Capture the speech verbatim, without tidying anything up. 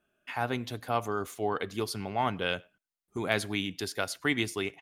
having to cover for Adilson Malanda, who, as we discussed previously,